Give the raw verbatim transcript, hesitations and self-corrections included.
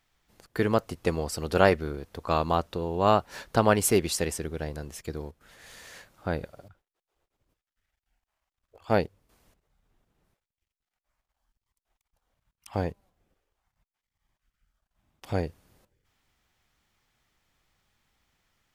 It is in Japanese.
車って言ってもそのドライブとか、まあ、あとはたまに整備したりするぐらいなんですけど、はい、はい、はい、はい。